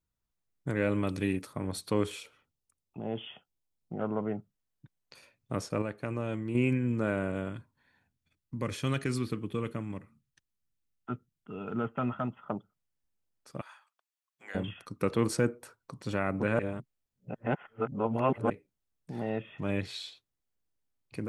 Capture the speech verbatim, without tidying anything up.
ريال مدريد خمستاشر. ماشي، يلا بينا. أسألك أنا مين آه، برشلونة كسبت البطولة كام مرة؟ ست... لا استنى، خمسة خمسة. صح. جامد، ماشي. كنت هتقول ست كنتش هعديها يعني. ده غلط. علي. ماشي. ماشي كده.